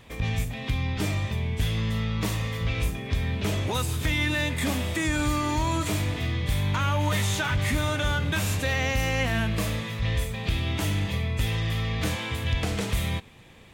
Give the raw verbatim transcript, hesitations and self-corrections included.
Was feeling confused. I wish I could understand.